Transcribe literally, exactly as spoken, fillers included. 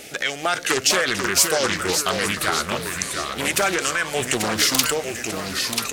È un marchio celebre, storico, americano. In Italia non è molto conosciuto.